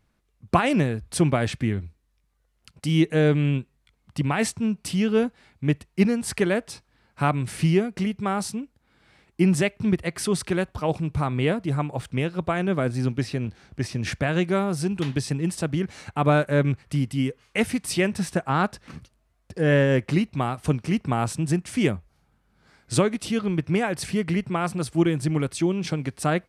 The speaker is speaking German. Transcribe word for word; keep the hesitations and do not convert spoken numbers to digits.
Beine zum Beispiel, die, ähm, die meisten Tiere mit Innenskelett haben vier Gliedmaßen. Insekten mit Exoskelett brauchen ein paar mehr. Die haben oft mehrere Beine, weil sie so ein bisschen, bisschen sperriger sind und ein bisschen instabil. Aber ähm, die, die effizienteste Art äh, Gliedma- von Gliedmaßen sind vier. Säugetiere mit mehr als vier Gliedmaßen, das wurde in Simulationen schon gezeigt,